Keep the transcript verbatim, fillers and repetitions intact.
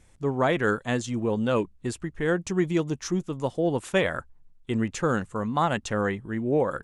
The writer, as you will note, is prepared to reveal the truth of the whole affair in return for a monetary reward.